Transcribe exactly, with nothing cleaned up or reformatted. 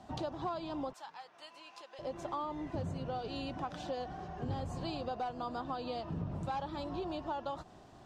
مرکب‌های متعددی که به اطعام، پذیرایی، پخش نظری و برنامه‌های فرهنگی می‌پرداخت.